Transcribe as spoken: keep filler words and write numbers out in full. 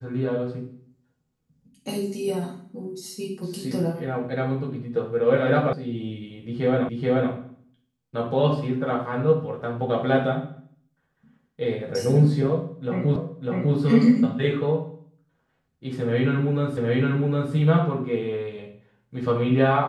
Salía algo así. El día, uy, sí, poquito Sí, la verdad. era, era muy poquitito, pero bueno, era para... Y dije, bueno, dije, bueno, no puedo seguir trabajando por tan poca plata, eh, Sí. renuncio, los cursos, los cursos los dejo y se me vino el mundo, se me vino el mundo encima porque mi familia